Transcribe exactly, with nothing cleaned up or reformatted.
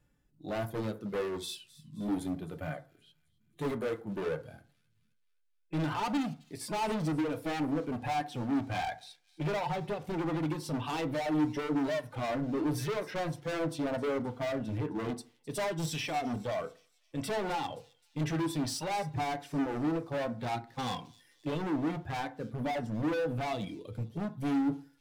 laughing at the Bears losing to the Packers. Take a break. We'll be right back. In the hobby, it's not easy being a fan of ripping packs or repacks. You get all hyped up thinking we're going to get some high-value Jordan Love card, but with zero transparency on available cards and hit rates, it's all just a shot in the dark. Until now, introducing Slab Packs from arena club dot com, the only repack that provides real value, a complete view